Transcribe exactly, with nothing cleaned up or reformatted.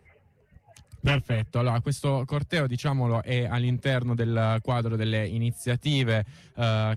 Perfetto, allora questo corteo, diciamolo, è all'interno del quadro delle iniziative eh,